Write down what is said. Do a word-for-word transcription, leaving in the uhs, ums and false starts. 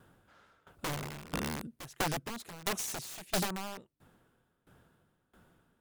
Euh, parce que je pense qu'à l'inverse, c'est suffisamment